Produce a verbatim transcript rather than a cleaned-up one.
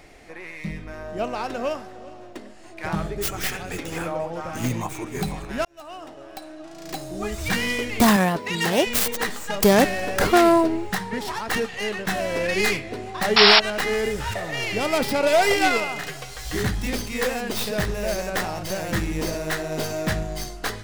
يلا على اهو ليما فور ايفر يلا اهو دارب ميكس دوت كوم. مش هتبقى غيري ايوه انا غيري. يلا شرقية بنت الجيران شلالة عينيا